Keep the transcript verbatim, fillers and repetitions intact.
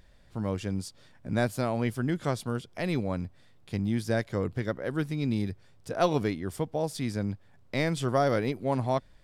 promotions, and that's not only for new customers. Anyone can use that code. Pick up everything you need to elevate your football season and survive at eight one Hawk.